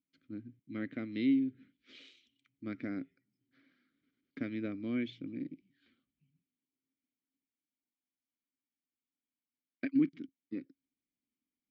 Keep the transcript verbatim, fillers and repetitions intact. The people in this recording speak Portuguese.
Marcar meio. Marcar caminho da morte também. É muito...